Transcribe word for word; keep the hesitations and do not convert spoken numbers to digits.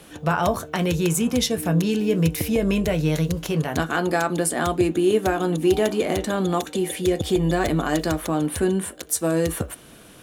war auch eine jesidische Familie mit vier minderjährigen Kindern. Nach Angaben des R B B waren weder die Eltern noch die vier Kinder im Alter von fünf, zwölf,